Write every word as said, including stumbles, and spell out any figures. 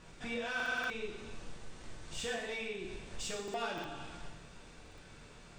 في آخر شهر شوال